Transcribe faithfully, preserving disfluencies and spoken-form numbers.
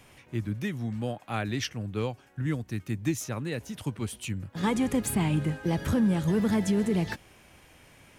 et de dévouement à l'échelon d'or lui ont été décernés à titre posthume. Radio Topside, la première web radio de la